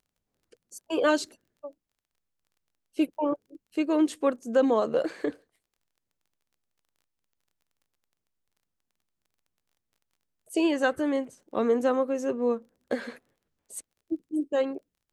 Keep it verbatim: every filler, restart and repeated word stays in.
Sim, acho que ficou, ficou um desporto da moda. Sim, exatamente. Ao menos é uma coisa boa. Sim, tenho.